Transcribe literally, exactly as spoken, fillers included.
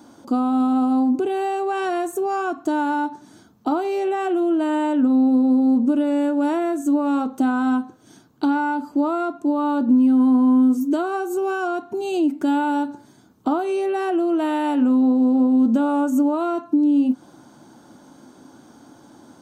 Bryłę złota, oj lelu lelu, bryłę złota, a chłop odniósł do złotnika, oj lelu lelu, do złotnika.